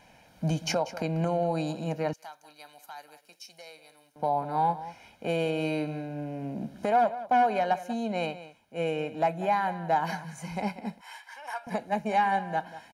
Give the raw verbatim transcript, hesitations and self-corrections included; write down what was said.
di ciò che noi in realtà vogliamo fare, perché ci deviano un po', no? E, però poi alla fine eh, la ghianda, la ghianda